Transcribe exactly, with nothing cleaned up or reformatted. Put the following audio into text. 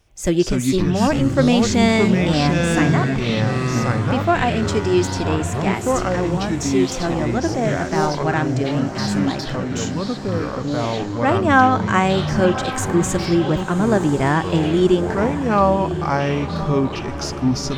So you can so you see, can more, see information more information and sign up. And sign up. Before I introduce today's guest, I, I want to tell you a little bit about what I'm doing as a life coach. Right now, I coach exclusively with Ama La Vida, a leading... Right now, I coach exclusively